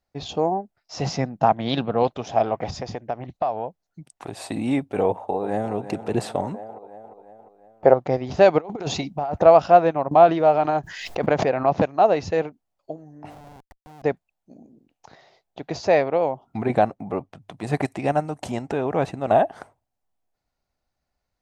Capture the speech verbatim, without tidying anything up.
Son sesenta mil, bro. ¿Tú sabes lo que es sesenta mil pavos? Pues sí, pero joder, bro, qué perezón. ¿Pero qué dices, bro? Pero si vas a trabajar de normal y vas a ganar, ¿qué prefieres? ¿No hacer nada y ser un... de... yo qué sé, bro? Hombre, gano- bro, ¿tú piensas que estoy ganando quinientos euros haciendo nada?